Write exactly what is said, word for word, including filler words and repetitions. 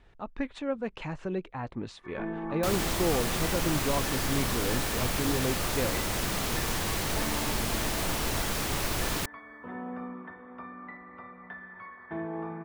A picture of a Catholic atmosphere. A young soul shut up in darkness and ignorance to accumulate guilt.